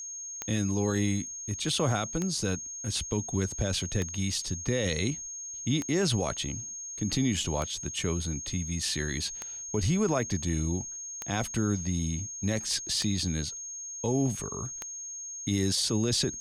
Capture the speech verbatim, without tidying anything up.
And Lori, it just so happens that I spoke with Pastor Ted Giese today. He is watching, continues to watch the Chosen T V series. What he would like to do after the next season is over is solicit